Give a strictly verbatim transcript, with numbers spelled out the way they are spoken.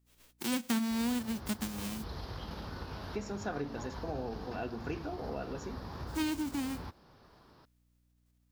Y está muy rica también. ¿Qué son sabritas? ¿Es como algo frito o algo así? Sí, sí, sí.